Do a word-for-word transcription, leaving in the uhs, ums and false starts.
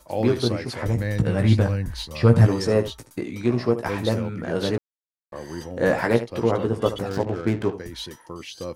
بيفضل يشوف حاجات غريبة، شوية هلوسات، يجيله شوية أحلام غريبة، حاجات رعب بتفضل تحصل له في بيته.